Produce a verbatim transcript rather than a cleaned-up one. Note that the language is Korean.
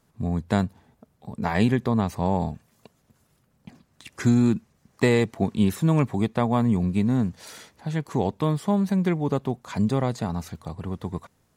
뭐 일단 나이를 떠나서 그때 이 수능을 보겠다고 하는 용기는 사실 그 어떤 수험생들보다 또 간절하지 않았을까. 그리고 또 그